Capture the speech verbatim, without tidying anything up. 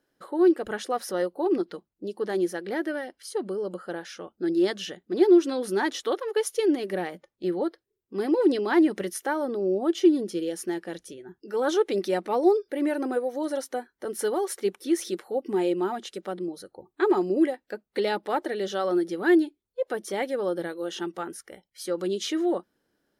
Тихонько прошла в свою комнату, никуда не заглядывая, все было бы хорошо. Но нет же, мне нужно узнать, что там в гостиной играет. И вот моему вниманию предстала ну очень интересная картина. Голожопенький Аполлон, примерно моего возраста, танцевал стриптиз хип-хоп моей мамочки под музыку. А мамуля, как Клеопатра, лежала на диване и подтягивала дорогое шампанское. Все бы ничего.